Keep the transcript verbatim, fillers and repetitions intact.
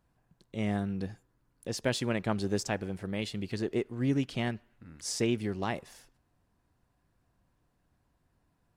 And especially when it comes to this type of information, because it, it really can mm. save your life.